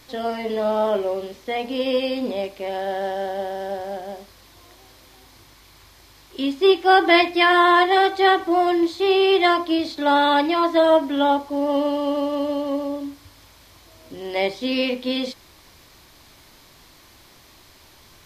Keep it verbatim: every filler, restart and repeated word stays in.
Sajnálom szegényeket. Iszik a betyár a csapon, sír a kislány az ablakon. Ne sír, kis